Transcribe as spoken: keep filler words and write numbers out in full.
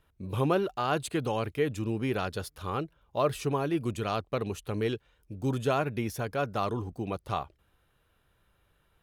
بھنمل آج کے دور کے جنوبی راجستھان اور شمالی گجرات پر مشتمل گُرجارڈیسا کا دار الحکومت تھا۔